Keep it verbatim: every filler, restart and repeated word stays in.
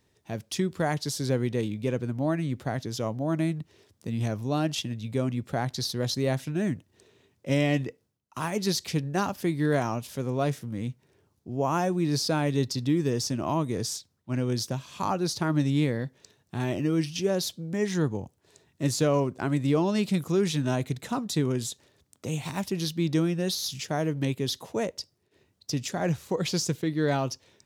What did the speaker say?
Have two practices every day. You get up in the morning, you practice all morning, then you have lunch, and then you go and you practice the rest of the afternoon. And I just could not figure out for the life of me why we decided to do this in August when it was the hottest time of the year, uh, and it was just miserable. And so, I mean, the only conclusion that I could come to was they have to just be doing this to try to make us quit, to try to force us to figure out